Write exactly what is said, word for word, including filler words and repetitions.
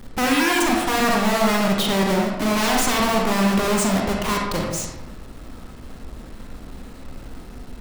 Persians had found a way around the trader and now sat on the ground gazing at their captives.